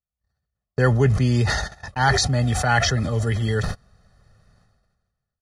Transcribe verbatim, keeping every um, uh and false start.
there would be axe manufacturing over here.